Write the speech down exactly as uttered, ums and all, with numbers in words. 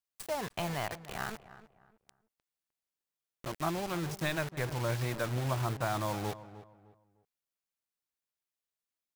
sen energian? No, mä luulen, että se energia tulee siitä, että mullahan tää on ollut